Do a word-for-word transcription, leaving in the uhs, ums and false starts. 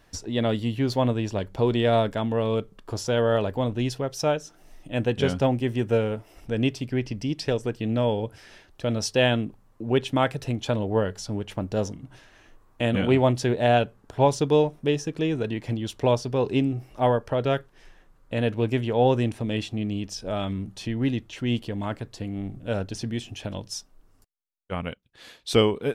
you know, you use one of these like Podia, Gumroad, Coursera, like one of these websites, and they just yeah. don't give you the, the nitty-gritty details that you know to understand which marketing channel works and which one doesn't. And yeah. we want to add Plausible, basically, that you can use Plausible in our product, and it will give you all the information you need um, to really tweak your marketing uh, distribution channels. Got it. So uh,